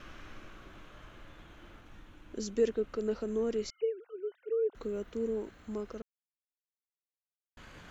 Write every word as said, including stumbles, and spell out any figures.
сбер как на хоноре клавиатуру макрос